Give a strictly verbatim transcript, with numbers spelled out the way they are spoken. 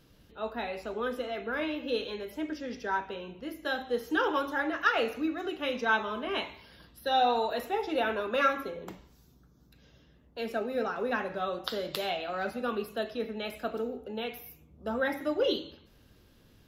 Okay, so once that rain hit and the temperature's dropping, this stuff, the snow gonna turn to ice. We really can't drive on that. So, especially down no mountain. And so we were like, we gotta go today, or else we're gonna be stuck here for the next couple of next the rest of the week.